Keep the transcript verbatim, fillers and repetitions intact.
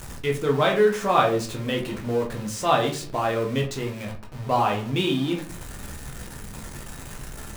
If the writer tries to make it more concise by omitting by me,